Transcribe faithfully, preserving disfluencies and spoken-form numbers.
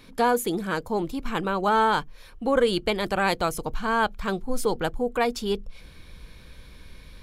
เก้าสิงหาคมที่ผ่านมาว่าบุหรี่เป็นอันตรายต่อสุขภาพทั้งผู้สูบและผู้ใกล้ชิด